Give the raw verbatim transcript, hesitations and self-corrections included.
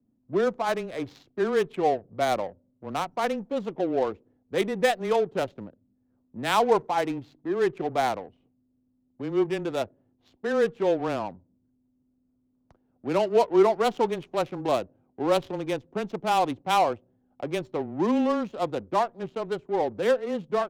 We're fighting a spiritual battle. We're not fighting physical wars. They did that in the Old Testament. Now we're fighting spiritual battles. We moved into the spiritual realm. We don't, we don't wrestle against flesh and blood. We're wrestling against principalities, powers, against the rulers of the darkness of this world. There is darkness